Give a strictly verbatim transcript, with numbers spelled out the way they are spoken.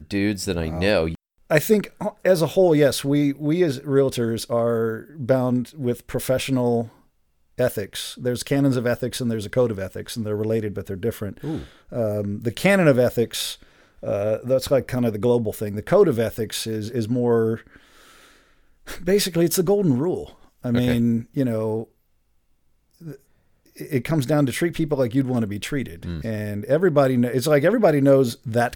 dudes that I wow. know. I think as a whole, yes, we, we as realtors are bound with professional ethics. There's canons of ethics and there's a code of ethics, and they're related, but they're different. Um, the canon of ethics, uh, that's like kind of the global thing. The code of ethics is, is more, basically it's the golden rule. I okay. mean, you know, it comes down to treat people like you'd want to be treated. Mm. And everybody knows, it's like everybody knows that